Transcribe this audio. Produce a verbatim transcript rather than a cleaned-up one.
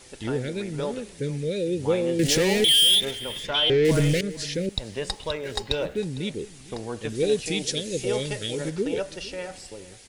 the time to rebuild it. Mine is new, there's no side play, and this play is good. So we're just going to change the seal kit, we're going to clean up the shaft sleeve.